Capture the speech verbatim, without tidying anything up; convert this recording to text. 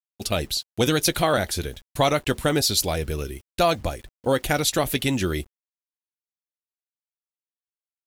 types. Whether it's a car accident, product or premises liability, dog bite, or a catastrophic injury,